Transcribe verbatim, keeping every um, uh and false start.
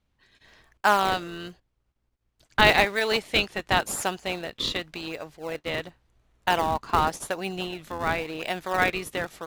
Um, I, I really think that that's something that should be avoided at all costs, that we need variety, and variety is there for